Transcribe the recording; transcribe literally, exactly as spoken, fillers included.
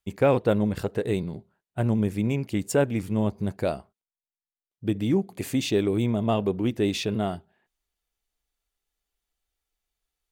ניקה אותנו מחטאינו, אנו מבינים כיצד לבנות נקה. בדיוק כפי שאלוהים אמר בברית הישנה,